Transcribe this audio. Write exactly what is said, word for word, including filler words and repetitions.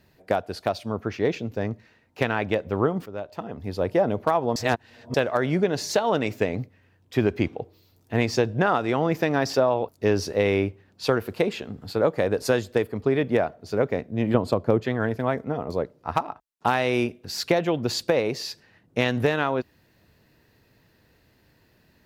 got this customer appreciation thing. Can I get the room for that time? He's like, yeah, no problem. And I said, are you going to sell anything to the people? And he said, no, the only thing I sell is a certification. I said, okay, that says they've completed? Yeah. I said, okay, you don't sell coaching or anything like that? No. I was like, aha. I scheduled the space, and then I was